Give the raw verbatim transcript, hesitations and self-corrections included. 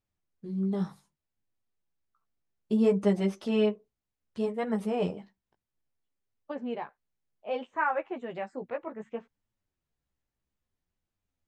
No. ¿Y entonces qué piensan hacer? Pues mira, él sabe que yo ya supe porque es que